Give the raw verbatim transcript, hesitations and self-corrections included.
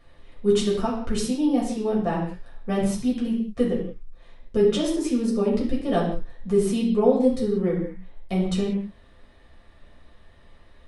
which the cock, perceiving as he went back, ran speedily thither. But just as he was going to pick it up, the seed rolled into the river and turned